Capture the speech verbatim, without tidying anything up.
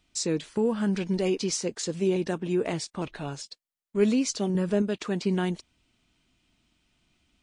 episode four hundred eighty-six of the A W S podcast, released on November twenty-ninth.